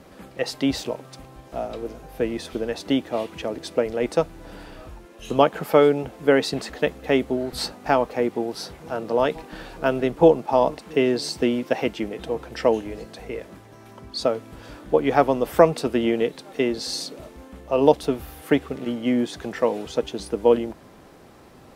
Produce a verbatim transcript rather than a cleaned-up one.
S D slot uh, with, for use with an S D card, which I'll explain later. The microphone, various interconnect cables, power cables and the like, and the important part is the, the head unit or control unit here. So what you have on the front of the unit is a lot of frequently used controls, such as the volume